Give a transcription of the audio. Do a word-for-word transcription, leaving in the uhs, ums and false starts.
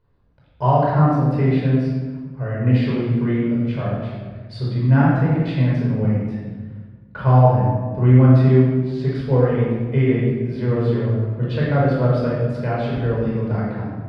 All consultations are initially free of charge, so do not take a chance and wait. Call him three one two, six four eight, eight eight zero zero or check out his website at scott shapiro legal dot com.